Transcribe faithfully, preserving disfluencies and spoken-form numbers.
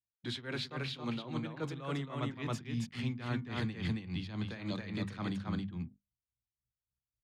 Dus er werden stappen ondernomen in Catalonië, maar Madrid, Madrid ging daar tegenin. Die zijn meteen, dat gaan we niet, gaan we niet doen.